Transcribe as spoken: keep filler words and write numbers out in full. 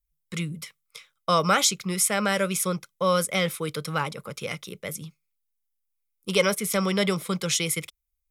prűd. A másik nő számára viszont az elfojtott vágyakat jelképezi. Igen, azt hiszem, hogy nagyon fontos részét